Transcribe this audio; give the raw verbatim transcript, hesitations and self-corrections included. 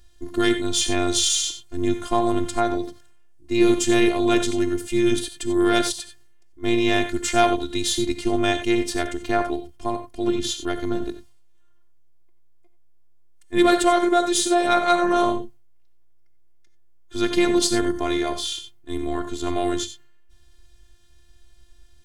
Greatness has a new column entitled D O J allegedly refused to arrest maniac who traveled to D C to kill Matt Gaetz after Capitol po- Police recommended. Anybody talking about this today? I, I don't know. Because I can't listen to everybody else anymore because I'm always